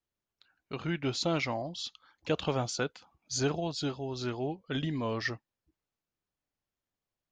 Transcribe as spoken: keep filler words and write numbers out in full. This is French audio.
Rue de Saint-Gence, quatre-vingt-sept, zéro zéro zéro Limoges